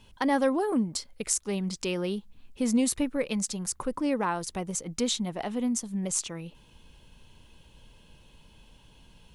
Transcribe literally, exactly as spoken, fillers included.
"Another wound!" exclaimed Daly, his newspaper instincts quickly aroused by this addition of evidence of mystery.